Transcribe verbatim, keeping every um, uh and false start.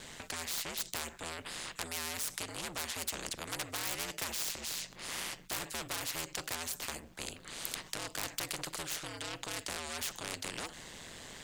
কাজ শেষ, তারপর আমি আয়াসকে নিয়ে বাসায় চলে যাবো, মানে বাইরের কাজ শেষ, তারপর বাসায় তো কাজ থাকবেই। তো কাজটা কিন্তু খুব সুন্দর করে তারা ওয়াশ করে দিল।